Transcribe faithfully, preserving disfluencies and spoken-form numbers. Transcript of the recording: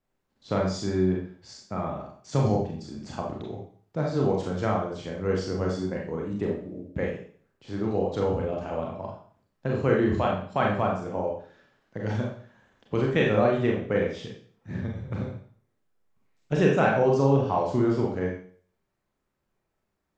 算是呃生活品质差不多。但是我存下来的钱，瑞士会是美国的一点五倍。就是如果我最后回到台湾的话，那个汇率换换一换之后，那个我就可以得到一点五倍的钱。而且在欧洲的好处就是我可以